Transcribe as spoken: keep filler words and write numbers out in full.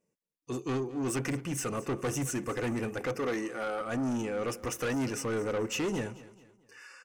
закрепиться на той позиции, по крайней мере, на которой они распространили свое вероучение,